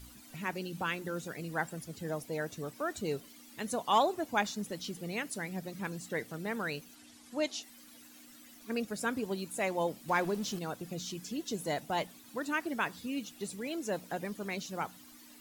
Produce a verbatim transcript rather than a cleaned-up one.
have any binders or any reference materials there to refer to. And so all of the questions that she's been answering have been coming straight from memory, which, I mean, for some people you'd say, well, why wouldn't she know it? Because she teaches it. But we're talking about huge, just reams of, of information about